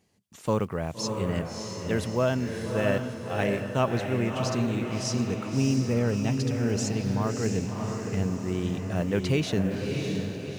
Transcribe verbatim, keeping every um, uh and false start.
photographs in it. There's one that I thought was really interesting. You you see the Queen there, and next to her is sitting Margaret, and and the, uh, notation